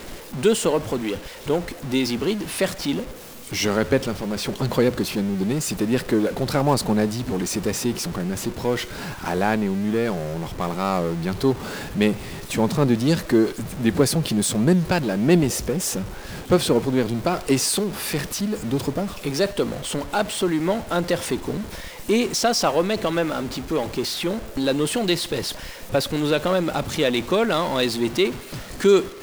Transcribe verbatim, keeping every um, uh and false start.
de se reproduire. Donc des hybrides fertiles. Je répète l'information incroyable que tu viens de nous donner, c'est-à-dire que contrairement à ce qu'on a dit pour les cétacés qui sont quand même assez proches, à l'âne et au mulet, on en reparlera euh, bientôt, mais tu es en train de dire que des poissons qui ne sont même pas de la même espèce peuvent se reproduire d'une part et sont fertiles d'autre part ? Exactement, sont absolument interféconds. Et ça, ça remet quand même un petit peu en question la notion d'espèce. Parce qu'on nous a quand même appris à l'école, hein, en S V T, que